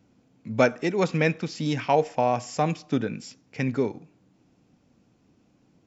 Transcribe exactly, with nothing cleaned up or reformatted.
but it was meant to see how far some students can go